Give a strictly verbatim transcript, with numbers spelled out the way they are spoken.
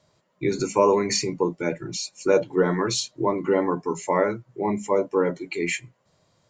Use the following simple patterns: flat grammars, one grammar per file, one file per application.